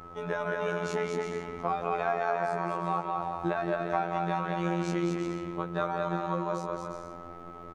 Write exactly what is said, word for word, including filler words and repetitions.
من درنه شيء قالوا لا يا رسول الله لا يبقى من درنه شيء والدرن هو الوسط